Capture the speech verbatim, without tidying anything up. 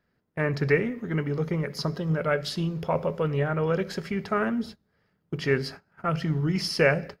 And today we're going to be looking at something that I've seen pop up on the analytics a few times, which is how to reset